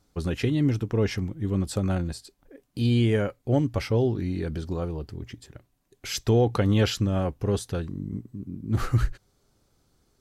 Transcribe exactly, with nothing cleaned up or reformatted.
обозначение, между прочим, его национальность. И он пошел и обезглавил этого учителя. Что, конечно, просто...